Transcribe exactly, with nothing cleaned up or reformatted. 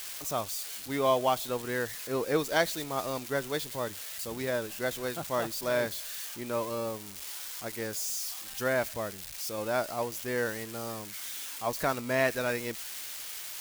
house. We all watched it over there. It, it was actually my um, graduation party. So we had a graduation party slash, you know, um, I guess draft party. So that I was there, and um, I was kind of mad that I didn't get